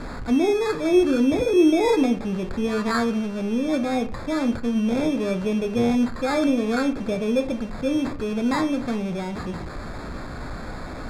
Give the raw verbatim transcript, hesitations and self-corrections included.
I'm not able to never make it feels out of a nearby sun through neighbors and began striding around together, look at the trees through the magnifying glasses.